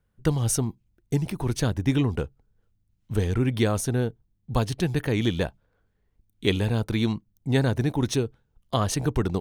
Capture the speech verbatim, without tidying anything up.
അടുത്ത മാസം എനിക്ക് കുറച്ച് അതിഥികളുണ്ട്. വേറൊരു ഗ്യാസിന് ബജറ്റ് എന്റെ കൈയിലില്ല. എല്ലാ രാത്രിയും ഞാൻ അതിനെക്കുറിച്ച് ആശങ്കപ്പെടുന്നു.